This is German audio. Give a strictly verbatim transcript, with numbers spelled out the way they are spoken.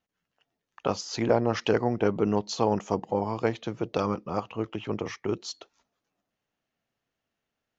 Das Ziel einer Stärkung der Benutzer- und Verbraucherrechte wird damit nachdrücklich unterstützt.